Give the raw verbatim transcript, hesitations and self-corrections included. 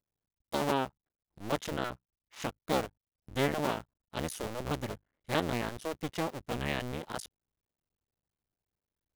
तवा, मचना, शक्कर, देडवा आणि सोनभद्र ह्या न्हंयांचो तिच्या उपन्हयांनी आस्पाव